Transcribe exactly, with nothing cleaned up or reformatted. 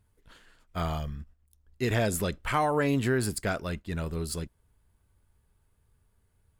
Um, it has like Power Rangers. It's got like, you know, those like